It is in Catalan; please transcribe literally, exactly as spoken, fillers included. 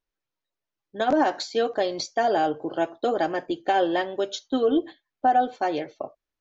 Nova acció que instal·la el corrector gramatical Language Tool per al Firefox.